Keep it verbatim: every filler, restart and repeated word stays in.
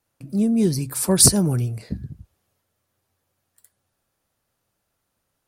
New music for summoning